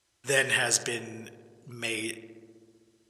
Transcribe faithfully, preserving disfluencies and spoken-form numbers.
then has been made